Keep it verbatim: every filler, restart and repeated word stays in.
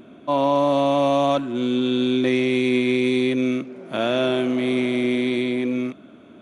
الضالين آمين